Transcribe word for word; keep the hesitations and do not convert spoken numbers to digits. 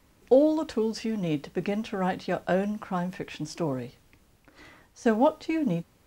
all the tools you need to begin to write your own crime fiction story. So what do you need?